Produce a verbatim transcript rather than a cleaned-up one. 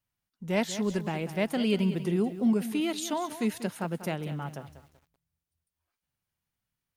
Dêr soe der by it wetterliedingbedriuw ûngefear sân fyftich foar betelje moatte.